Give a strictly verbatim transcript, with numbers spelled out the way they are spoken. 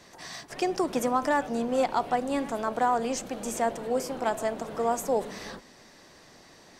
В Кентукки демократ, не имея оппонента, набрал лишь пятьдесят восемь процентов голосов.